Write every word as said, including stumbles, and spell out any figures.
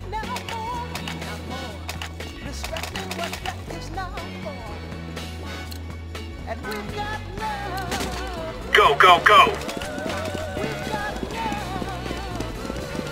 Now more, now more, respecting what that is now for. And we've got love. Go, go, go.